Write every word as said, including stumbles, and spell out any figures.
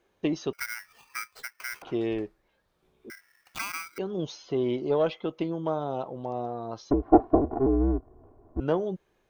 sei se eu. Porque. Eu não sei. Eu acho que eu tenho uma. Uma. Não